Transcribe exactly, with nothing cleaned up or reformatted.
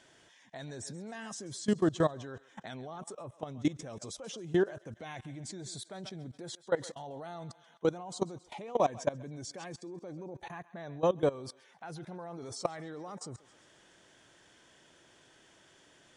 and this massive supercharger and lots of fun details, especially here at the back. You can see the suspension with disc brakes all around, but then also the taillights have been disguised to look like little Pac-Man logos. As we come around to the side here, lots of